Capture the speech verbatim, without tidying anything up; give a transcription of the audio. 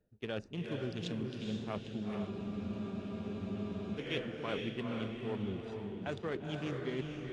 get us into a position we can have to win. Look at, but we didn't need four moves. As for our E Vs, very